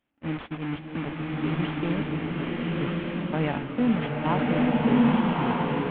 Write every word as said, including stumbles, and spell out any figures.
Menschen, die nicht unbedingt Leben stehen, durch Feuer, Film, Sprache und Bild.